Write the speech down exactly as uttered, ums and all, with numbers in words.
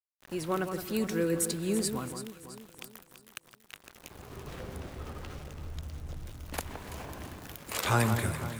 He's one of the few druids to use one. Time coming.